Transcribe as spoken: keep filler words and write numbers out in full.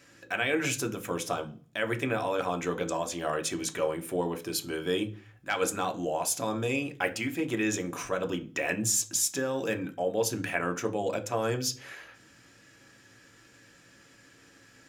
And I understood the first time, everything that Alejandro González Iñárritu was going for with this movie, that was not lost on me. I do think it is incredibly dense still and almost impenetrable at times.